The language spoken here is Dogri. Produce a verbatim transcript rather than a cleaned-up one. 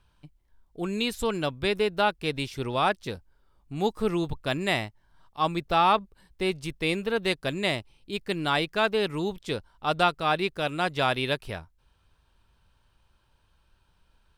उन्नी सौ नब्बै दे द्हाके दी शुरुआत च मुक्ख रूप कन्नै अमिताभ ते जितेंद्र दे कन्नै इक नायिका दे रूप च अदाकारी करना जारी रक्खेआ।